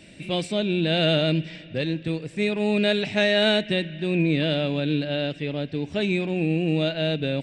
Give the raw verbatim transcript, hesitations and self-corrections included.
فصلى بل تؤثرون الحياة الدنيا والآخرة خير وأبقى.